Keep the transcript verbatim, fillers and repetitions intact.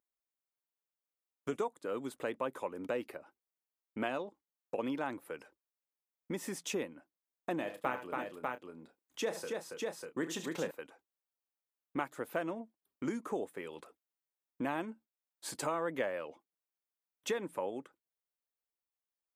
The Doctor was played by Colin Baker. Mel, Bonnie Langford. Missus Chin, Annette Badland. Badland. Jessup, Jessup, Jessup, Richard, Richard Clifford. Matra Fennell, Lou Caulfield. Nan, Satara Gale. Jen Fold,